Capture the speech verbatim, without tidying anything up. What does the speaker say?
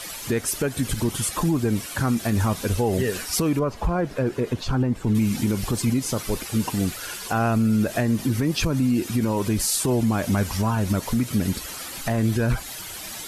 they expect you to go to school, then come and help at home. Yes. So it was quite a, a challenge for me, you know, because you need support in crew. Um, and eventually, you know, they saw my, my drive, my commitment. And uh,